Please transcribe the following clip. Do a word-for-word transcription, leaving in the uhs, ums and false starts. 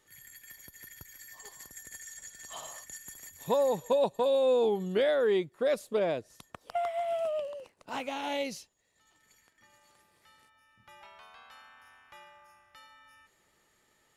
Ho, ho, ho! Merry Christmas! Yay! Hi, guys!